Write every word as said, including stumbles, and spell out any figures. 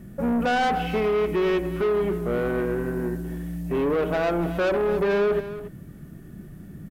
That she did prefer. He was handsome,